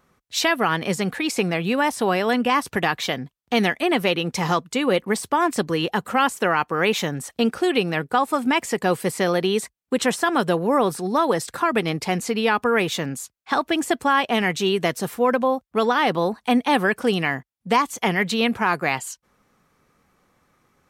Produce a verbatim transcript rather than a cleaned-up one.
Chevron is increasing their U S oil and gas production, and they're innovating to help do it responsibly across their operations, including their Gulf of Mexico facilities, which are some of the world's lowest carbon intensity operations, helping supply energy that's affordable, reliable, and ever cleaner. That's energy in progress.